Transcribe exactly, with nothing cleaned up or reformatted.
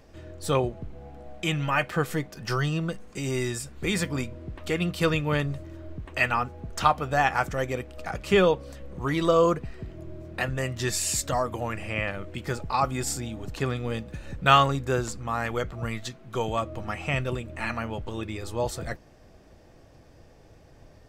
So in my perfect dream is basically getting Killing Wind, and on top of that, after I get a, a kill, reload, and then just start going ham. Because obviously with Killing Wind, not only does my weapon range go up, but my handling and my mobility as well. So I